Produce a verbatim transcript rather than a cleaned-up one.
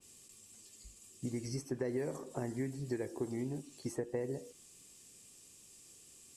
Il existe d'ailleurs un lieu-dit de la commune qui s'appelle '.